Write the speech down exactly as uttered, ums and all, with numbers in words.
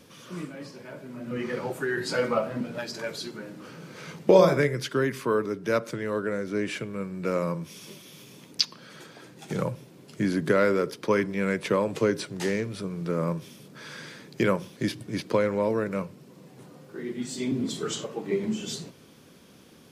It's going to be nice to have him. I know you get hopefully you're excited about him, but nice to have Subban. Well, I think it's great for the depth in the organization, and um, you know, he's a guy that's played in the N H L and played some games, and um, you know, he's he's playing well right now. Greg, have you seen these first couple games just